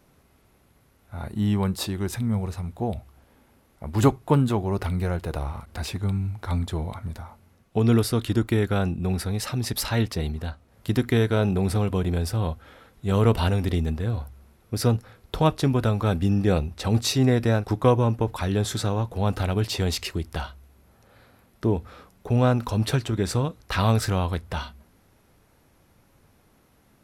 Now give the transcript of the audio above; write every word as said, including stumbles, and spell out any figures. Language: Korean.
이 원칙을 생명으로 삼고 무조건적으로 단결할 때다. 다시금 강조합니다. 오늘로써 기독교회관 농성이 삼십사 일째입니다. 기독교회관 농성을 벌이면서 여러 반응들이 있는데요. 우선 통합진보당과 민변, 정치인에 대한 국가보안법 관련 수사와 공안 탄압을 지연시키고 있다. 또 공안, 검찰 쪽에서 당황스러워하고 있다.